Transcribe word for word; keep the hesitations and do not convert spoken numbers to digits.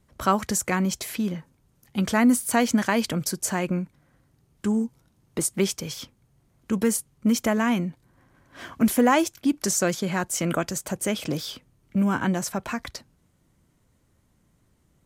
braucht es gar nicht viel. Ein kleines Zeichen reicht, um zu zeigen, du bist wichtig. Du bist nicht allein. Und vielleicht gibt es solche Herzchen Gottes tatsächlich, nur anders verpackt.